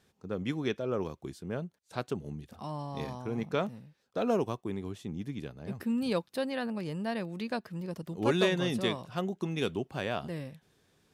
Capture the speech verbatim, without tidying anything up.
그다음 미국의 달러로 갖고 있으면 사 점 오입니다. 아, 예, 그러니까 네. 달러로 갖고 있는 게 훨씬 이득이잖아요. 금리 역전이라는 건 옛날에 우리가 금리가 더 높았던 원래는 거죠. 원래는 이제 한국 금리가 높아야 네.